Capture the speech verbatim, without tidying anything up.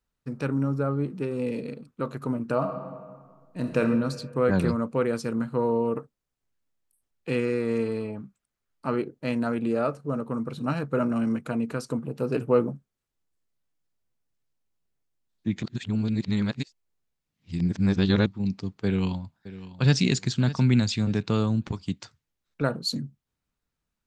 En términos de, habi- de lo que comentaba, en términos tipo de que Claro, uno podría ser mejor eh, habi- en habilidad, bueno, con un personaje, pero no en mecánicas completas del juego. y creo que es un buen cinemático y no te llora el punto, pero, o sea, sí, es que es una combinación de todo un poquito. Claro, sí.